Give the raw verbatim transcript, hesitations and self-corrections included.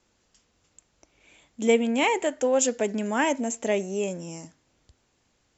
для меня это тоже поднимает настроение